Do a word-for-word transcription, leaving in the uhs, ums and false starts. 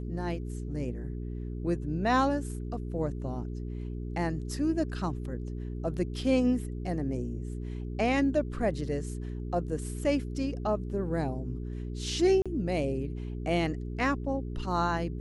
nights later, with malice aforethought, and to the comfort of the king's enemies, and the prejudice of the safety of the realm, she made an apple pie